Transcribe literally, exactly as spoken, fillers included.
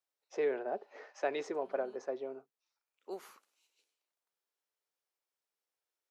Sí, ¿verdad? Sanísimo para el Ujú. desayuno. Uf.